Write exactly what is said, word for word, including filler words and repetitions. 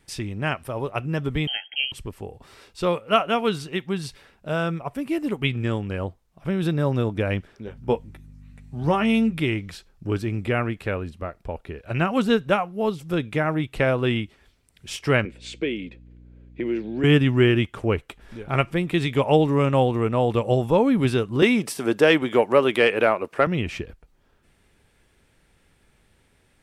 seeing that. I'd never been before, so that that was it. Was um, I think it ended up being nil nil. I think it was a nil nil game, yeah. But Ryan Giggs was in Gary Kelly's back pocket, and that was a, that was the Gary Kelly strength, speed. He was really, really quick. Yeah. And I think as he got older and older and older, although he was at Leeds to the day we got relegated out of the Premiership,